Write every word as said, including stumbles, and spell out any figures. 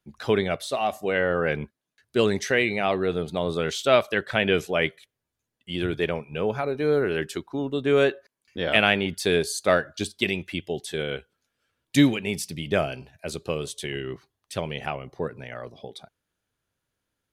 coding up software and building trading algorithms and all this other stuff. They're kind of like, either they don't know how to do it or they're too cool to do it. Yeah. And I need to start just getting people to do what needs to be done as opposed to tell me how important they are the whole time.